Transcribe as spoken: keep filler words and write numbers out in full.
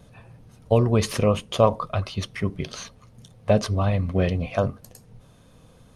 Always throws chalk at his pupils. That's why I'm wearing a helmet.